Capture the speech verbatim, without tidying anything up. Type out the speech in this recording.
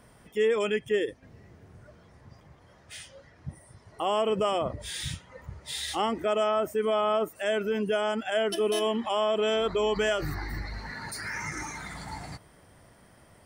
K on K. Arda, Ankara, Sivas, Erzincan, Erzurum, Ağrı, Doğu Beyazıt.